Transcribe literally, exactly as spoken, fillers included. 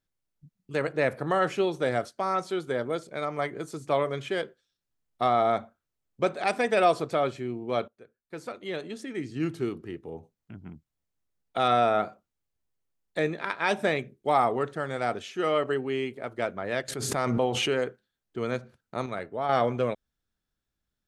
they they have commercials, they have sponsors, they have lists, and I'm like, this is duller than shit. Uh, but I think that also tells you what, because you know, you see these YouTube people, mm-hmm. uh, and I, I think, wow, we're turning out a show every week. I've got my exercise bullshit doing this. I'm like, wow, I'm doing.